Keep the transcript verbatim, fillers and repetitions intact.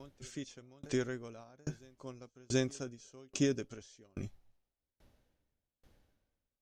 superficie molto irregolare con la presenza di solchi e depressioni.